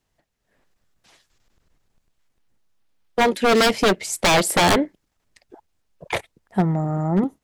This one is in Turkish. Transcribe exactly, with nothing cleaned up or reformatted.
Ctrl F yap istersen. Tamam.